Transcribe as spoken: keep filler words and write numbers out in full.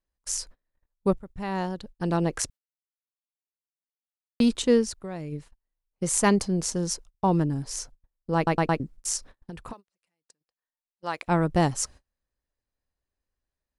were prepared and unexpected. Speeches grave, his sentences ominous, like lights, and complicated, like arabesque.